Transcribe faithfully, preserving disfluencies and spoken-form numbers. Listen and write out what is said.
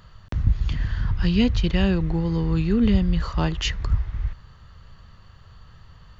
а я теряю голову юлия михальчик